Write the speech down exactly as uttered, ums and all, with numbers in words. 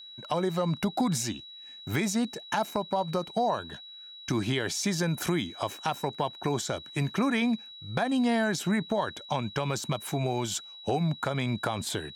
Olivem Tukudzi. Visit afropop dot org to hear Season three of Afropop Close-Up, including Banning Air's report on Thomas Mapfumo's homecoming concert.